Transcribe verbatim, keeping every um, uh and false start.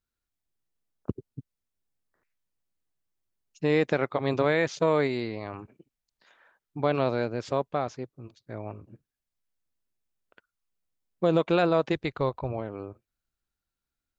Sí, te recomiendo eso y mm, bueno, de, de sopa, así, pues, no sé, un, pues lo, cla- lo típico como el,